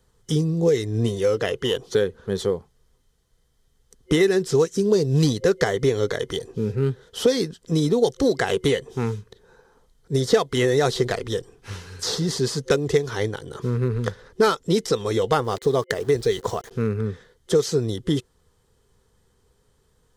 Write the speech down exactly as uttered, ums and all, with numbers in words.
因为你而改变。对，没错。别人只会因为你的改变而改变。嗯哼。所以你如果不改变，嗯，你叫别人要先改变，其实是登天还难啊。嗯哼哼。那你怎么有办法做到改变这一块？嗯哼。就是你必须